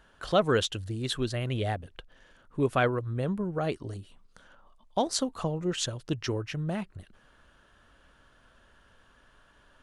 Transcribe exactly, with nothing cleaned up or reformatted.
Cleverest of these was Annie Abbott, who, if I remember rightly, also called herself the Georgia Magnet.